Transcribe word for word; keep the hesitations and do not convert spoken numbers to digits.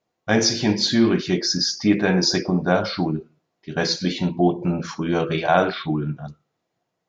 Einzig in Zürich existiert eine Sekundarschule, die restlichen boten früher Realschulen an.